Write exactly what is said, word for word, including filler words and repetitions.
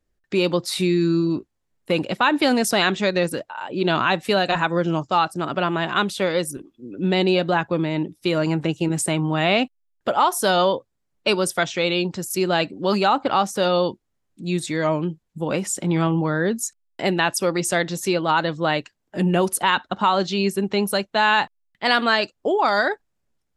be able to think, if I'm feeling this way, I'm sure there's, you know, I feel like I have original thoughts and all, but I'm like, I'm sure is many a Black women feeling and thinking the same way. But also it was frustrating to see like, well, y'all could also use your own voice and your own words. And that's where we started to see a lot of like Notes app apologies and things like that. And I'm like, or